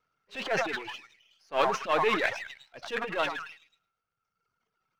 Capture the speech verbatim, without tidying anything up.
چه کسی باشید؟ سوال ساده ای است. از چه بدانید؟